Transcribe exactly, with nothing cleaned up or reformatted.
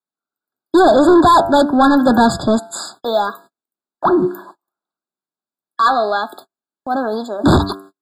Yeah, isn't that, like, one of the best hits? Yeah. Aloe left. What a rager.